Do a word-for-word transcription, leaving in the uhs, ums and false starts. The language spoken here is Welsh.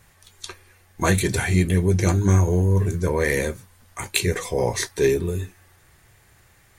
Mae gyda hi newyddion mawr iddo ef ac i'r holl deulu.